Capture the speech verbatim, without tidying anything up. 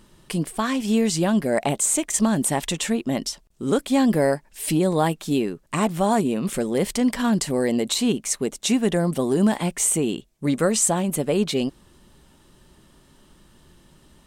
looking five years younger at six months after treatment. Look younger, feel like you. Add volume for lift and contour in the cheeks with Juvederm Voluma X C. Reverse signs of aging.